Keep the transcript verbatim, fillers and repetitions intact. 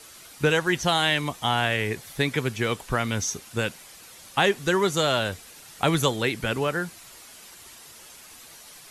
that every time I think of a joke premise that I there was a I was a late bedwetter.